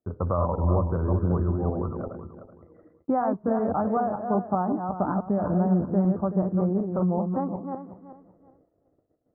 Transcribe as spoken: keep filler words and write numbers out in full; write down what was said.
about what that is and what your role is. Yeah, so I work full time for Asda at the moment doing project lead for Mortec.